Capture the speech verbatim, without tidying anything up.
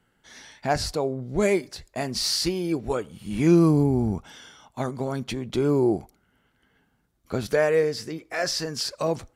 has to wait and see what you are going to do. Because that is the essence of